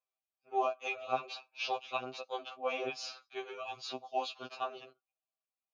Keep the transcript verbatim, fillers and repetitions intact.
Nur England, Schottland und Wales gehören zu Großbritannien.